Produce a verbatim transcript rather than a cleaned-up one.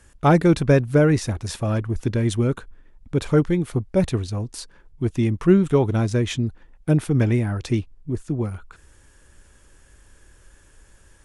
I go to bed very satisfied with the day's work, but hoping for better results with the improved organisation and familiarity with the work.